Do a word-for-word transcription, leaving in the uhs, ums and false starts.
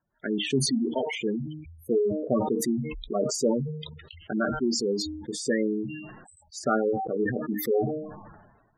and you should see the option for quantity like so, and that gives us the same style that we had before.